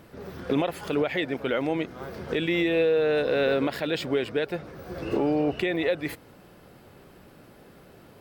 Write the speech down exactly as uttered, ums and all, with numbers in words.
المرفق الوحيد يمكن العمومي اللي ما خلاش بواجباته وكان يؤدي